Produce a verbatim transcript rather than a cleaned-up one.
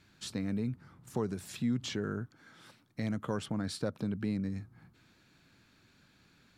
standing for the future. And of course, when I stepped into being the